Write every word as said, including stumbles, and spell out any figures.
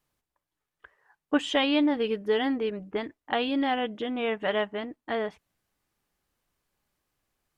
Uccayen ad gezzren di medden, ayen ara ǧǧen yirebraben ad at-kksen.